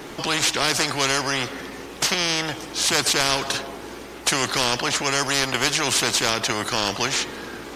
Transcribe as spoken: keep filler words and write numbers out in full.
I think what every teen sets out to accomplish, what every individual sets out to accomplish,